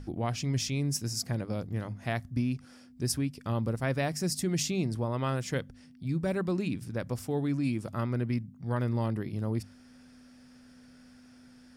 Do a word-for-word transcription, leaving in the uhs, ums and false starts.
washing machines, this is kind of a, you know, hack B this week, um, but if I have access to machines while I'm on a trip, you better believe that before we leave, I'm going to be running laundry. You know, we've